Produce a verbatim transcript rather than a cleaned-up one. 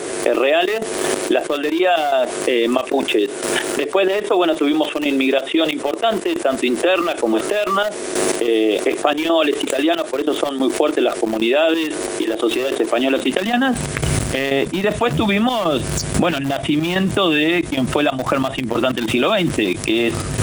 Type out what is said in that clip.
eh, reales, las tolderías eh, mapuches. Después de eso, bueno, tuvimos una inmigración importante, tanto interna como externa, eh, españoles, italianos, por eso son muy fuertes las comunidades y las sociedades españolas e italianas. Eh, y después tuvimos, bueno, el nacimiento de quien fue la mujer más importante del siglo veinte, que es